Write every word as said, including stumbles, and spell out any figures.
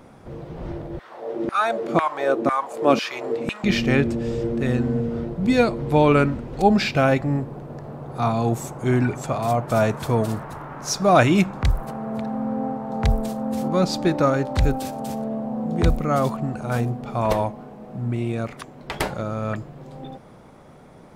ein paar mehr Dampfmaschinen hingestellt, denn wir wollen umsteigen auf Ölverarbeitung zwei. Was bedeutet, wir brauchen ein paar mehr äh,